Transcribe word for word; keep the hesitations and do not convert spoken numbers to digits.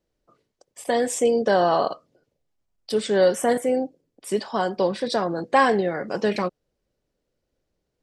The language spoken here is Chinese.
三星的，就是三星集团董事长的大女儿吧，对，长